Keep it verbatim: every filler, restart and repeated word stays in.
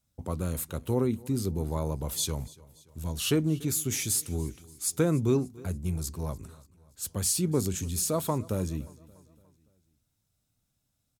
попадая в который ты забывал обо всем. Волшебники существуют. Стэн был одним из главных. Спасибо за чудеса фантазий.